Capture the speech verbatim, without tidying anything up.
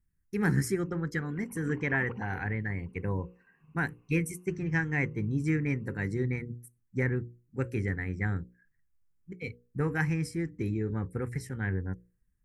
今の仕事もちろんね、続けられたあれなんやけど、まあ、現実的に考えてにじゅうねんとかじゅうねんやるわけじゃないじゃん。で、動画編集っていう、まあ、プロフェッショナルな